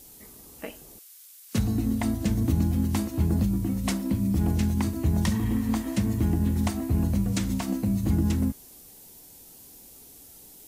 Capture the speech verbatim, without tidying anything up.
Bye.